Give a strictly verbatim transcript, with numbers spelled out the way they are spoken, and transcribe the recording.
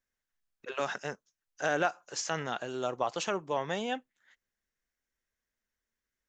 اللي هو ح- آه لا استنى، ال أربعتاشر أربعمية.